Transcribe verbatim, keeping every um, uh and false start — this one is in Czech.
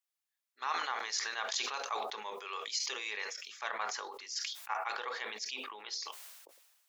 Mám na mysli například automobilový, strojírenský, farmaceutický a agrochemický průmysl.